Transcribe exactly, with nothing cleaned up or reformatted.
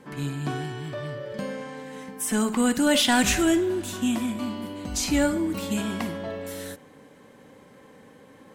边，走过多少春天秋天，